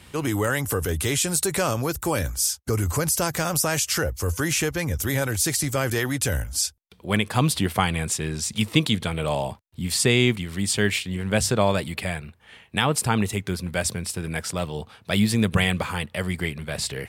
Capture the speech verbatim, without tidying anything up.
you'll be wearing for vacations to come with Quince. Go to quince.com slash trip for free shipping and three sixty-five day returns. When it comes to your finances, you think you've done it all. You've saved, you've researched, and you've invested all that you can. Now it's time to take those investments to the next level by using the brand behind every great investor,